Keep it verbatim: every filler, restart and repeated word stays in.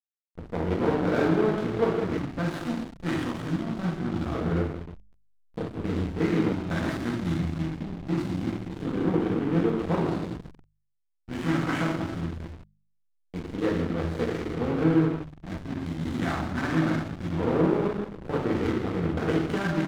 Pour la loi qui porte des principes essentiellement imposables. Propriété et montagne publique désignée sur le nom de numéro trois. Je suis un chapeau. Et qu'il y a des passés rondeurs, un petit milliard malin, mort, protégé par une barricade